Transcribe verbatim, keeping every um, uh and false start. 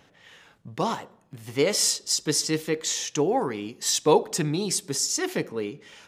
But this specific story spoke to me specifically